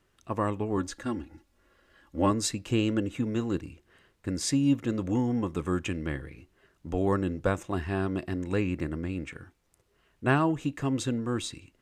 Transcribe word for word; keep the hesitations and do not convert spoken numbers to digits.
of our Lord's coming. Once he came in humility, conceived in the womb of the Virgin Mary, born in Bethlehem and laid in a manger. Now he comes in mercy,